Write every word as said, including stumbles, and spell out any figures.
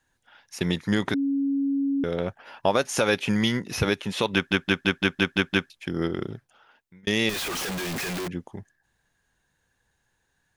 C'est limite mieux que. euh, En fait, ça va être une mini, ça va être une sorte de de de de de de de, de- si tu veux, mais sur le thème de Nintendo du coup.